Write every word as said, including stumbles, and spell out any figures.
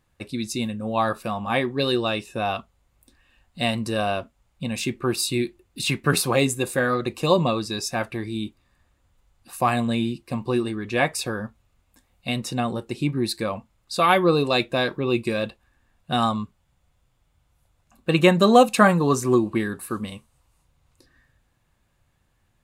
like you would see in a noir film. I really liked that. And, uh, you know, she pursue, she persuades the Pharaoh to kill Moses after he finally completely rejects her, and to not let the Hebrews go. So I really liked that, really good. Um, but again, the love triangle was a little weird for me.